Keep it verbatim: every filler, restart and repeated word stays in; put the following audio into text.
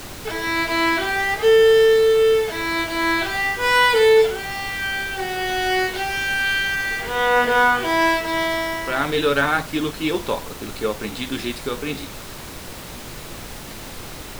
Para melhorar aquilo que eu toco, aquilo que eu aprendi do jeito que eu aprendi.